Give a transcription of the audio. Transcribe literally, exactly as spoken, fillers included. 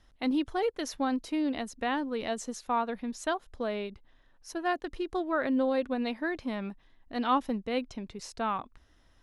And he played this one tune as badly as his father himself played, so that the people were annoyed when they heard him, and often begged him to stop.